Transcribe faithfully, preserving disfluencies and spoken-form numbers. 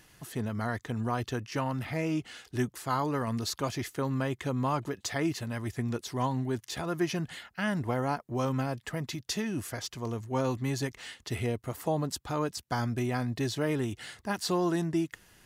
In American writer John Hay, Luke Fowler on the Scottish filmmaker Margaret Tate and Everything That's Wrong with Television, and we're at WOMAD twenty-two Festival of World Music to hear performance poets Bambi and Disraeli. That's all in the